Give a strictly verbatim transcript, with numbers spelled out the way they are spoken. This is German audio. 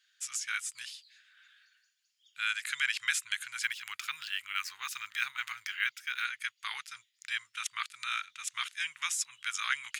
Das ist ja jetzt nicht, äh, die können wir nicht messen, wir können das ja nicht irgendwo dranlegen oder sowas, sondern wir haben einfach ein Gerät ge- äh, gebaut, in dem das macht, in der, das macht irgendwas und wir sagen, okay,